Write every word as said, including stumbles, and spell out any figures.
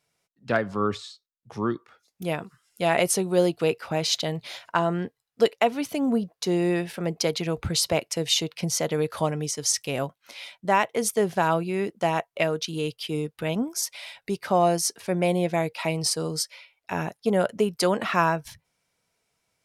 diverse group? Yeah, yeah, it's a really great question. Um, look, everything we do from a digital perspective should consider economies of scale. That is the value that L G A Q brings, because for many of our councils, uh, you know, they don't have